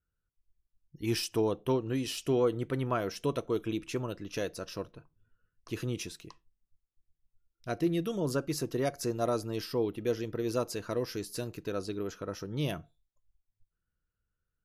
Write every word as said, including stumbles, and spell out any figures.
И что? То, ну и что? Не понимаю, что такое клип, чем он отличается от шорта? Технически. А ты не думал записывать реакции на разные шоу? У тебя же импровизация хорошая, сценки ты разыгрываешь хорошо. Не.